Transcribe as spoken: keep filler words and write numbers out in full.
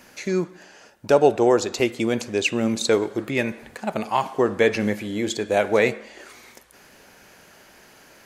Two double doors that take you into this room, so it would be in kind of an awkward bedroom if you used it that way.